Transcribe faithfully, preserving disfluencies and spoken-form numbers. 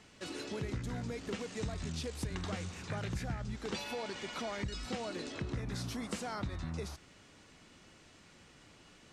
When they do make the whip, you like the chips ain't right. By the time you could afford it, the car ain't imported. In the streets, I'm in. It's